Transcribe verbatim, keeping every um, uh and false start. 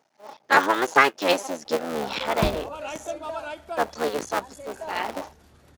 The homicide case is giving me headaches. The police officer said.